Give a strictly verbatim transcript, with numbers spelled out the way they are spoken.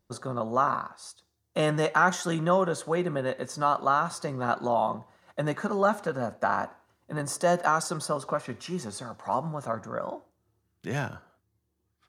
was going to last. And they actually noticed, wait a minute, it's not lasting that long. And they could have left it at that and instead asked themselves the question, geez, is there a problem with our drill? Yeah.